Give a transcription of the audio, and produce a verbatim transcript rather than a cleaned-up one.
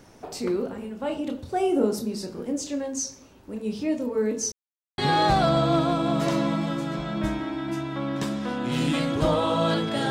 Two, I invite you to play those musical instruments when you hear the words igual